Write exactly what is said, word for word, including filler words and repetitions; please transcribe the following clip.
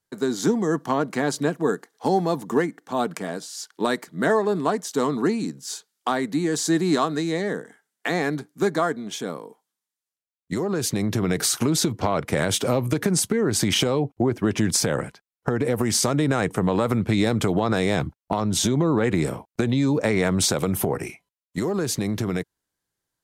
The Zoomer Podcast Network, home of great podcasts like Marilyn Lightstone Reads, Idea City on the Air, and The Garden Show. You're listening to an exclusive podcast of The Conspiracy Show with Richard Syrett. Heard every Sunday night from eleven p.m. to one a.m. on Zoomer Radio, the new A M seven forty. You're listening to an